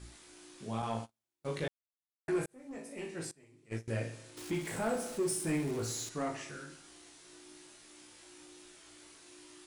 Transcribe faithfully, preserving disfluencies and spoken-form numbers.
Wow. Okay. And the thing that's interesting is that because this thing was structured,